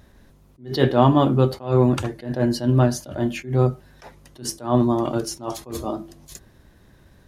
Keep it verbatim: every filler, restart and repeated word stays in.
Mit der Dharma-Übertragung erkennt ein Zen-Meister einen Schüler des Dharma als Nachfolger an.